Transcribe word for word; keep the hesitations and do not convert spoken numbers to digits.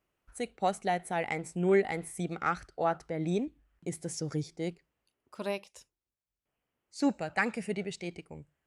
Postleitzahl eins null eins sieben acht, Ort Berlin. Ist das so richtig? Korrekt. Super, danke für die Bestätigung.